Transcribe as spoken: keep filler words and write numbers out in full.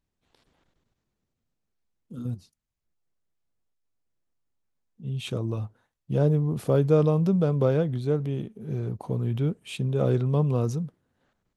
Evet. İnşallah. Yani bu faydalandım ben, bayağı güzel bir e, konuydu. Şimdi ayrılmam lazım.